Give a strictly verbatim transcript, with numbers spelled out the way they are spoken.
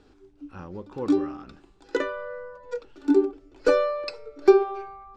uh, what chord we're on.